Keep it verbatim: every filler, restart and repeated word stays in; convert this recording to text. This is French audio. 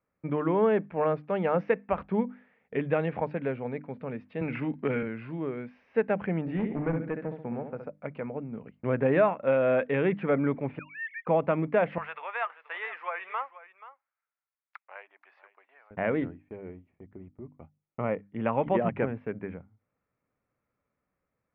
Dolo, et pour l'instant, il y a un set partout. Et le dernier Français de la journée, Constant Lestienne, joue, euh, joue euh, cet après-midi, ou même peut-être en ce moment, face à Cameron Norrie. Ouais, d'ailleurs, euh, Eric, tu vas me le confier. Corentin Moutet a changé de revers, ça y est, il joue à une main. Ouais, il est blessé au poignet. Ouais. Ah oui. Il fait, il fait comme il peut, quoi. Ouais, il a remporté le premier set déjà.